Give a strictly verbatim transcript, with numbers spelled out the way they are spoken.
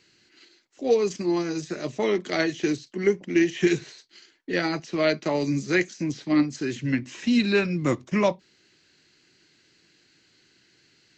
Frohes neues, erfolgreiches, glückliches Jahr zweitausendsechsundzwanzig mit vielen bekloppten